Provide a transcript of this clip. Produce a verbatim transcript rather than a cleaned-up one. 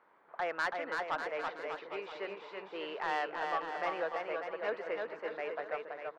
I imagine it's population distribution, the, um, among many other things, but no decision has been made by government.